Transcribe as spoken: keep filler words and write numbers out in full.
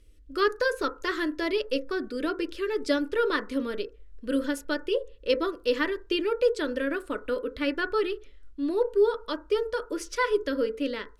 ଗତ ସପ୍ତାହାନ୍ତରେ ଏକ ଦୂରବୀକ୍ଷଣ ଯନ୍ତ୍ର ମାଧ୍ୟମରେ ବୃହସ୍ପତି ଏବଂ ଏହାର ତିନୋଟି ଚନ୍ଦ୍ରର ଫଟୋ ଉଠାଇବା ପରେ ମୋ ପୁଅ ଅତ୍ୟନ୍ତ ଉତ୍ସାହିତ ହୋଇଥିଲା।